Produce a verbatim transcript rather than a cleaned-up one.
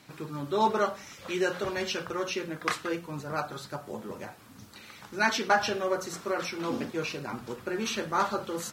kulturno dobro i da to neće proći jer ne postoji konzervatorska podloga. Znači, bačen novac iz proračuna opet još jedan put. Previše bahatosti